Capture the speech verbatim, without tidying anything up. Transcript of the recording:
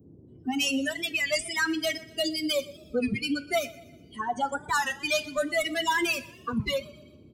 അങ്ങനെ യൂനുസ് നബി അലൈഹി സ്വലാമിന്റെ അടുക്കൽ നിന്ന് ഒരു പിടിമുത്ത് രാജകൊട്ടാരത്തിലേക്ക് കൊണ്ടുവരുമ്പോഴാണ് അവിടെ